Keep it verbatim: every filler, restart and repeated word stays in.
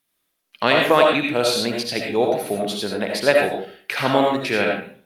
I invite you personally to take your performance to the next level. Come on the journey.